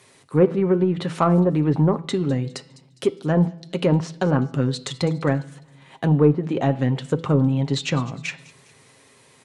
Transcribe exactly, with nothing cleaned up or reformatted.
Greatly relieved to find that he was not too late, Kit leant against a lamppost to take breath and waited the advent of the pony and his charge.